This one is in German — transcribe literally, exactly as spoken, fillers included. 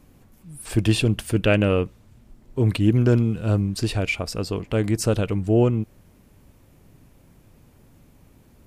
für dich und für deine Umgebenden ähm, Sicherheit schaffst. Also da geht es halt halt um Wohnen.